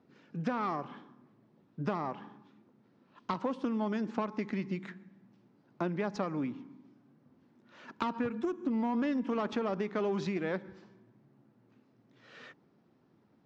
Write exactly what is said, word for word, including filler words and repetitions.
Dar, dar, a fost un moment foarte critic în viața lui. A pierdut momentul acela de călăuzire